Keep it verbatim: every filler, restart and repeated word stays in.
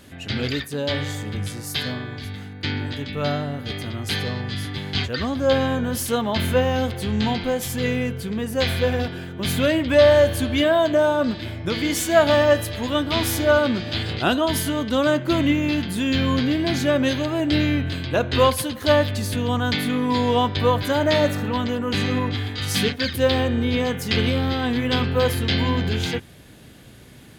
Je me détache de l'existence, mon départ est un instance. J'abandonne sans m'en faire tout mon passé, tous mes affaires. Qu'on soit une bête ou bien un homme, nos vies s'arrêtent pour un grand somme. Un grand saut dans l'inconnu, du où nul n'est jamais revenu. La porte secrète qui s'ouvre en un tour emporte un être loin de nos jours. Qui sait peut-être, n'y a-t-il rien, une impasse au bout de chaque